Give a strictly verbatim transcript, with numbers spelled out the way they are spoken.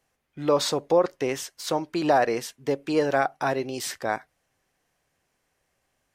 Los soportes son pilares de piedra arenisca.